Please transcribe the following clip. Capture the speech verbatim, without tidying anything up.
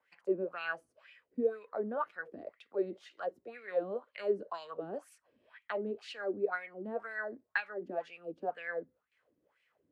collective of us who are not perfect, which, let's be real, is all of us, and make sure we are never, ever judging each other